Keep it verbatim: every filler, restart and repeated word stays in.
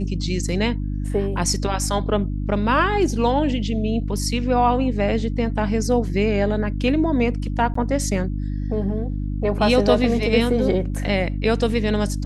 que dizem, né? Sim. A situação para mais longe de mim possível, ao invés de tentar resolver ela naquele momento que está acontecendo. Uhum. Eu faço e eu tô vivendo, desse jeito. É, eu tô vivendo uma situação